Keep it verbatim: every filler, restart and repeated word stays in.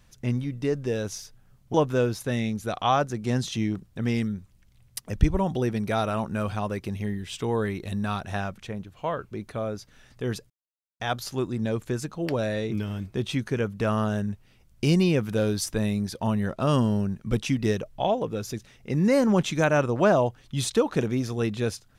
and you did this, all of those things, the odds against you, I mean, if people don't believe in God, I don't know how they can hear your story and not have a change of heart, because there's absolutely no physical way None. that you could have done any of those things on your own, but you did all of those things. And then once you got out of the well, you still could have easily just